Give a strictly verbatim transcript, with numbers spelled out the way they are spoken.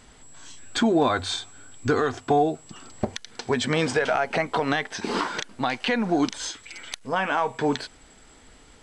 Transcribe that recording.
towards the Earth Pole, which means that I can connect my Kenwood's line output